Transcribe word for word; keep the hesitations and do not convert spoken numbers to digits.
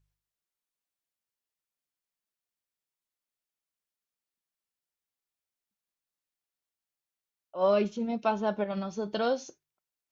Hoy sí me pasa, pero nosotros